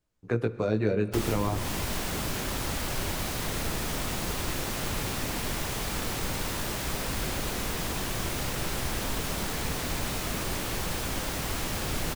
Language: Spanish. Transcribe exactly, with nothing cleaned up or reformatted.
que te pueda ayudar en tu trabajo.